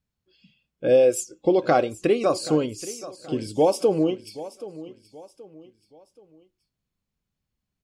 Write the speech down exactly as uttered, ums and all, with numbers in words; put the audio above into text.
é, colocarem três ações que eles gostam muito